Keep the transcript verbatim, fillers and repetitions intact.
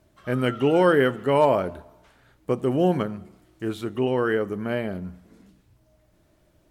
and the glory of God, but the woman is the glory of the man.